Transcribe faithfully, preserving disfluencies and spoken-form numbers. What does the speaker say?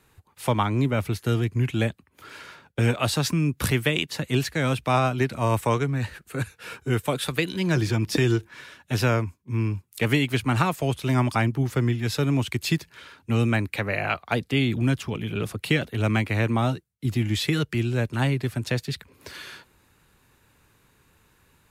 for mange i hvert fald stadigvæk nyt land. Øh, og så sådan privat, så elsker jeg også bare lidt at fucke med øh, folks forventninger ligesom til, altså, mm, jeg ved ikke, hvis man har forestillinger om regnbuefamilier, så er det måske tit noget, man kan være, ej, det er unaturligt eller forkert, eller man kan have et meget idealiseret billede af, at nej, det er fantastisk.